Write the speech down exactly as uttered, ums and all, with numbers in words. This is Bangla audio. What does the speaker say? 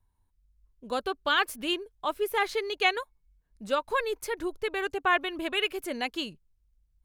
গত পাঁচ দিন অফিসে আসেননি কেন? যখন ইচ্ছা ঢুকতে বেরোতে পারবেন ভেবে রেখেছেন নাকি?